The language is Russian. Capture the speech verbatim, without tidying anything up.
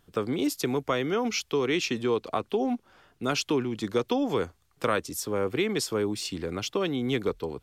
Это вместе мы поймем, что речь идет о том, на что люди готовы тратить свое время, свои усилия, на что они не готовы